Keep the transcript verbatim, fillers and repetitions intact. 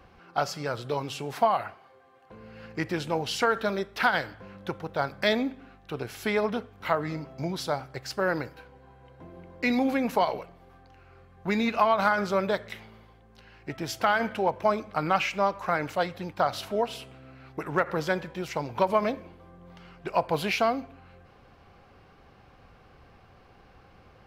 as he has done so far. It is now certainly time to put an end to the failed Karim Musa experiment. In moving forward, we need all hands on deck. It is time to appoint a national crime-fighting task force with representatives from government, the opposition,